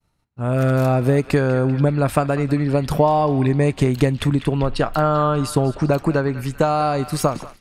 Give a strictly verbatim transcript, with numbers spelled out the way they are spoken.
Euh, avec euh, ou même la fin d'année deux mille vingt-trois où les mecs ils gagnent tous les tournois tier un, ils sont au coude à coude avec Vita et tout ça quoi.